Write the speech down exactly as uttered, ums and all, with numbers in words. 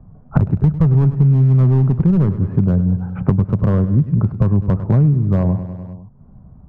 А теперь позвольте мне ненадолго прервать заседание, чтобы сопроводить госпожу посла из зала.